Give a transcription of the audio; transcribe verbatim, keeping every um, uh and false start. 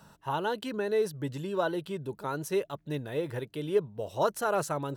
हालांकि मैंने इस बिजली वाले की दुकान से अपने नए घर के लिए बहुत सारा सामान